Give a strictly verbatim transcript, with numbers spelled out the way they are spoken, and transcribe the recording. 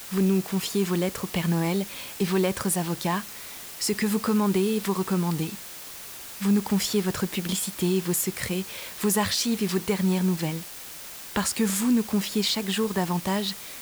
Vous nous confiez vos lettres au Père Noël et vos lettres avocats, ce que vous commandez et vous recommandez. Vous nous confiez votre publicité, vos secrets, vos archives et vos dernières nouvelles. Parce que vous nous confiez chaque jour davantage,